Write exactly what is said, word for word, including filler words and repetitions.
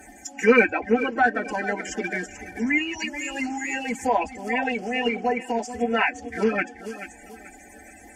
Good. That wasn't bad that time. Now we're just going to do this really, really, really fast. Really, really, way faster than that. Good. Good.